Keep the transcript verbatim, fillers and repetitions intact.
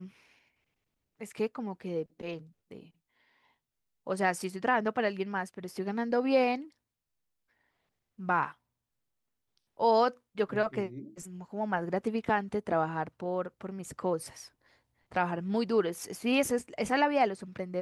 Es que como que depende. O sea, si estoy trabajando para alguien más, pero estoy ganando bien, va. O yo creo Ok. que es mo- como más gratificante trabajar por, por mis cosas. Trabajar muy duro. Es- sí, esa es, esa es la vida de los emprendedores.